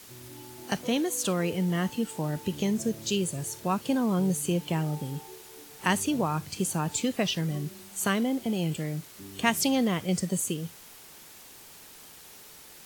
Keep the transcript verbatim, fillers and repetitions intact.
A famous story in Matthew four begins with Jesus walking along the Sea of Galilee. As he walked, he saw two fishermen, Simon and Andrew, casting a net into the sea.